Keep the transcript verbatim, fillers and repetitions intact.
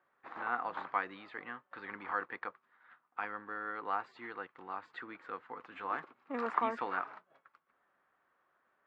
Nah, I'll just buy these right now because they're gonna be hard to pick up. I remember last year, like the last two weeks of Fourth of July, it was hard. These sold out.